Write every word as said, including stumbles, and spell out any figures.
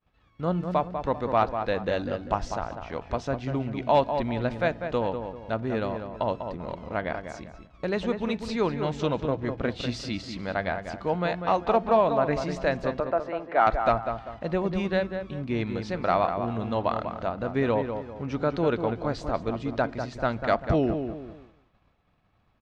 Non fa proprio parte del passaggio. Passaggi lunghi, ottimi, l'effetto davvero ottimo, ragazzi. E le sue punizioni non sono proprio precisissime, ragazzi. Come altro pro, la resistenza ottantasei in carta, e devo dire in game sembrava un novanta. Davvero un giocatore con questa velocità che si stanca. Puh.